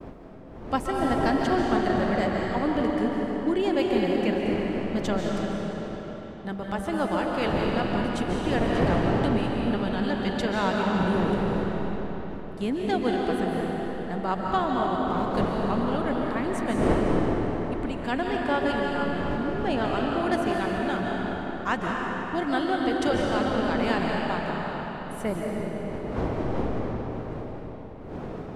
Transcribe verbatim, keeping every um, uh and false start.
பசங்களை கண்ட்ரோல் பண்ணுறதை விட அவங்களுக்கு புரிய வைக்க நினைக்கிறது மெச்சாரிட்டி. நம்ம பசங்க வாழ்க்கையில் எல்லாம் படித்து வெற்றி அடைஞ்சிட்டா மட்டுமே நம்ம நல்ல பெற்றோராக ஆகிட முடியாது. எந்த ஒரு பசங்க நம்ம அப்பா அம்மாவை பார்க்கணும், அவங்களோட டைம் ஸ்பெண்ட் பண்ணணும், இப்படி கடமைக்காக இல்லாமல் உண்மையாக அன்போடு செய்கிறாங்கன்னா அது ஒரு நல்ல பெற்றோருக்கான ஒரு அடையாளம் பார்க்கலாம். சரி,